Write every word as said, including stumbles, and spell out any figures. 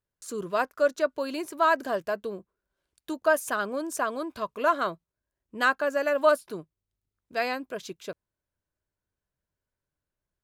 सुरवात करचे पयलींच वाद घालता तूं. तुका सांगून सांगून थकलों हांव. नाका जाल्यार वच तूं. व्यायाम प्रशिक्षक